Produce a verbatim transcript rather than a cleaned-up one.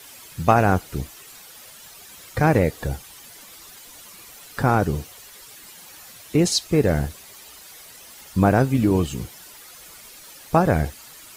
barato, careca, caro, esperar, maravilhoso, parar.